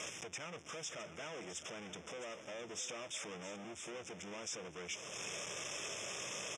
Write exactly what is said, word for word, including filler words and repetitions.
The town of Prescott Valley is planning to pull out all the stops for an all-new fourth of July celebration.